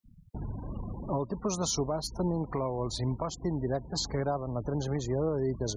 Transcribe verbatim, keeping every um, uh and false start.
El tipus de subhasta no inclou els imposts indirectes que graven la transmissió de dites